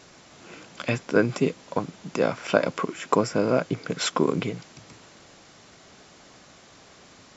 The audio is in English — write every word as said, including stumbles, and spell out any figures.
as the day of their flight approached Gonzalez emailed school again